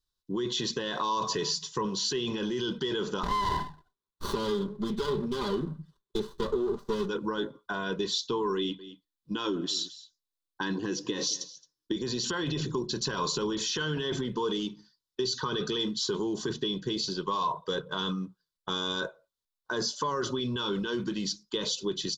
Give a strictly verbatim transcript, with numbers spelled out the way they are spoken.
which is their artist from seeing a little bit of the art. So we don't know if the author that wrote uh, this story knows and has guessed, because it's very difficult to tell. So we've shown everybody this kind of glimpse of all fifteen pieces of art, but um, uh, as far as we know, nobody's guessed which is